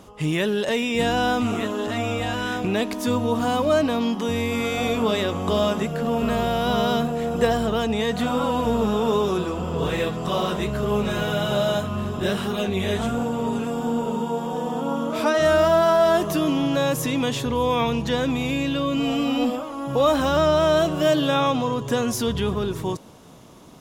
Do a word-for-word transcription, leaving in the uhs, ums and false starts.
هي الأيام نكتبها ونمضي، ويبقى ذكرنا دهرا يجول، ويبقى ذكرنا دهرا يجول. حياة الناس مشروع جميل، وهذا العمر تنسجه الفصول.